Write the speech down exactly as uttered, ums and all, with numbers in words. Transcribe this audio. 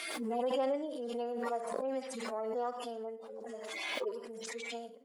Never again in the evening must we Mister Thorndale came and told us it was Mister Shane.